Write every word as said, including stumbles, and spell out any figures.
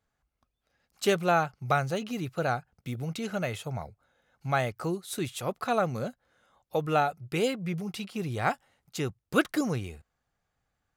जेब्ला बानजायगिरिफोरा बिबुंथि होनाय समाव माइकखौ सुइच अफ खालामो, अब्ला बे बिबुंथिगिरिया जोबोद गोमोयो।